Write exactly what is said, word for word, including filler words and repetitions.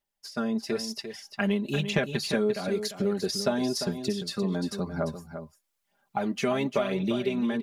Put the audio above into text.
scientist, and in each episode I explore the science of digital mental health. I'm joined by a leading mental